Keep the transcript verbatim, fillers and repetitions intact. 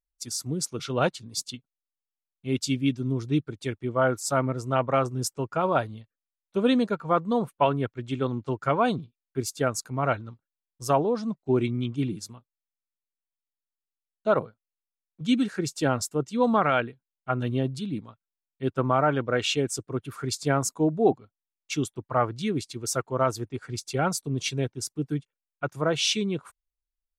смысла, желательности. Эти виды нужды претерпевают самые разнообразные истолкования, в то время как в одном вполне определенном толковании, христианско-моральном, заложен корень нигилизма. Второе. Гибель христианства от его морали, она неотделима. Эта мораль обращается против христианского Бога. Чувство правдивости, высоко развитое христианство, начинает испытывать отвращение к